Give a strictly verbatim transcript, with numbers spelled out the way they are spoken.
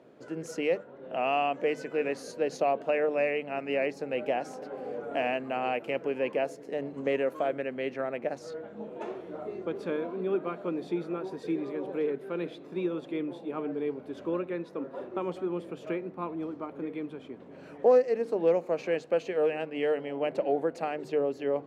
Didn't see it. Uh, basically, they they saw a player laying on the ice and they guessed, and uh, I can't believe they guessed and made it a five-minute major on a guess. But uh, when you look back on the season, that's the series against Braehead finished. Three of those games you haven't been able to score against them. That must be the most frustrating part when you look back on the games this year. Well, it is a little frustrating, especially early on in the year. I mean, we went to overtime zero zero.